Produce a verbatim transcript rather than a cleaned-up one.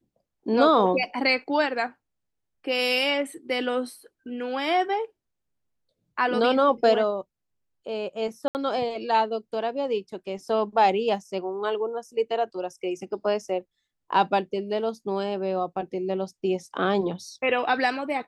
No, No, porque recuerda que es de los nueve a los no, no, diecinueve. pero eh, eso no, eh, la doctora había dicho que eso varía según algunas literaturas que dice que puede ser a partir de los nueve o a partir de los diez años. Pero hablamos de